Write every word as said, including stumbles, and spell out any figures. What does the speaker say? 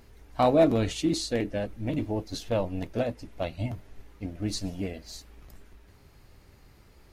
However, she said that many voters felt neglected by him in recent years.